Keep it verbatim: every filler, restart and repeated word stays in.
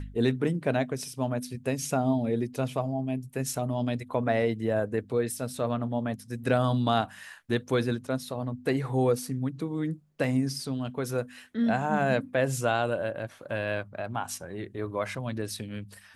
Ele brinca, né, com esses momentos de tensão, ele transforma um momento de tensão num momento de comédia, depois transforma num momento de drama, depois ele transforma num terror, assim, muito intenso, uma coisa, ah, Uhum. pesada, é, é, é- é massa. Eu, eu gosto muito desse filme.